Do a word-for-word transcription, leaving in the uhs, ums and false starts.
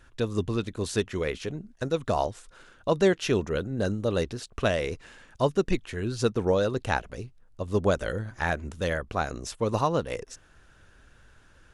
of the political situation and of golf, of their children and the latest play, of the pictures at the Royal Academy, of the weather and their plans for the holidays.